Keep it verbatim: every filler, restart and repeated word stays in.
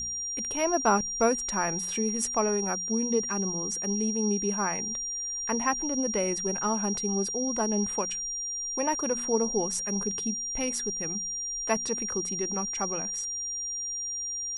It came about both times through his following up wounded animals and leaving me behind, and happened in the days when our hunting was all done on foot. When I could afford a horse and could keep pace with him, that difficulty did not trouble us.